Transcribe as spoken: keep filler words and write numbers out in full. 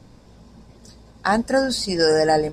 Han traducido del alemán